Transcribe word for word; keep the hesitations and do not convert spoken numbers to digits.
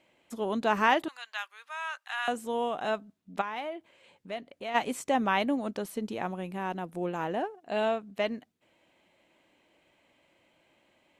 unsere Unterhaltungen darüber, äh, so, äh, weil wenn er ist der Meinung, und das sind die Amerikaner wohl alle, äh, wenn